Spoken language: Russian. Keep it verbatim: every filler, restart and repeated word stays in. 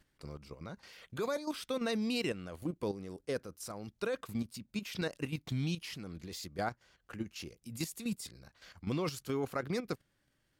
Джона, говорил, что намеренно выполнил этот саундтрек в нетипично ритмичном для себя ключе. И действительно, множество его фрагментов